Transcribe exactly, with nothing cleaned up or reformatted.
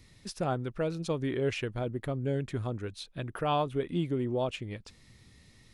This time, the presence of the airship had become known to hundreds, and crowds were eagerly watching it.